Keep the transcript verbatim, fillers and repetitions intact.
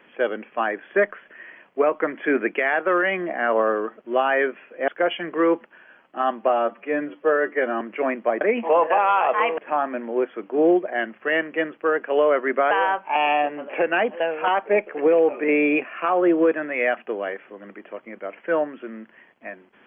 seven five six. Welcome to The Gathering, our live discussion group. I'm Bob Ginsberg, and I'm joined by Hello, Bob. Hi. Tom and Melissa Gould and Fran Ginsberg. Hello, everybody. Bob. And tonight's Hello. topic will be Hollywood and the afterlife. We're going to be talking about films and, and